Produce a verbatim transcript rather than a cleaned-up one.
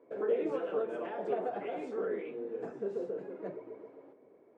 For anyone that looks happy is angry.